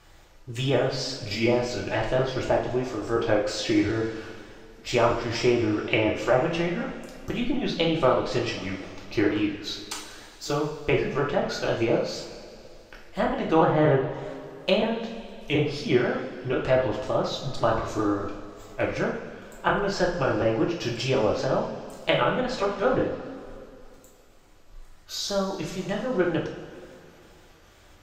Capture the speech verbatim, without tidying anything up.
V S, G S, and F S respectively for Vertex Shader, Geometry Shader, and Fragment Shader, but you can use any file extension you care to use. So, basic Vertex.vs, and I'm going to go ahead and in here, Notepad plus plus, it's my preferred editor, I'm going to set my language to G L S L, and I'm going to start coding. So, if you've never written a